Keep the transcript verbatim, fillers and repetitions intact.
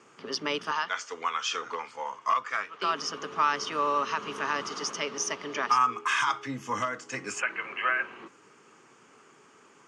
It was made for her. That's the one I should have gone for. Okay. Regardless of the price, you're happy for her to just take the second dress? I'm happy for her to take the second dress.